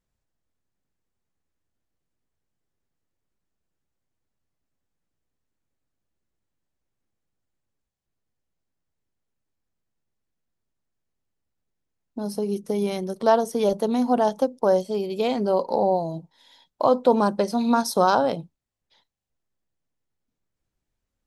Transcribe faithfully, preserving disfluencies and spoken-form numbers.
No seguiste yendo. Claro, si ya te mejoraste, puedes seguir yendo o, o tomar pesos más suaves.